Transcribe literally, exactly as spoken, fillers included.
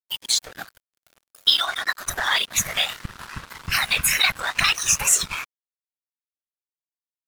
ちとのいろいろなことがありましたね。破滅フラグは回避したし、